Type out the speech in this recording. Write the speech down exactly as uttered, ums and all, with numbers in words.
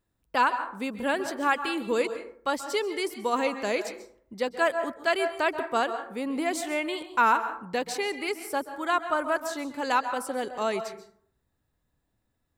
टा विभ्रंश घाटी होइत पश्चिम दिस बहैत अछि, जकर उत्तरी तट पर विन्ध्य श्रेणी आ दक्षिण दिस सतपुरा पर्वत शृंखला पसरल अछि।